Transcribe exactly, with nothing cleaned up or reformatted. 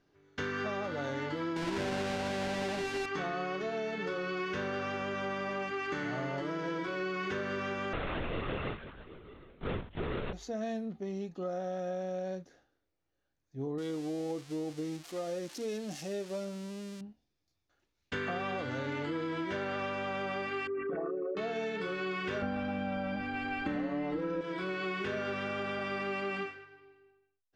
And be glad, your reward will be great in heaven. Alleluia, alleluia, alleluia.